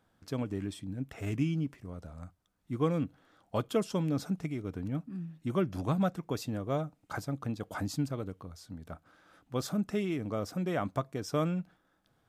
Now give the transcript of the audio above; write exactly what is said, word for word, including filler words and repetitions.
결정을 내릴 수 있는 대리인이 필요하다. 이거는 어쩔 수 없는 선택이거든요. 음. 이걸 누가 맡을 것이냐가 가장 큰 이제 관심사가 될 것 같습니다. 뭐 선대위, 그러니까 선대위 안팎에선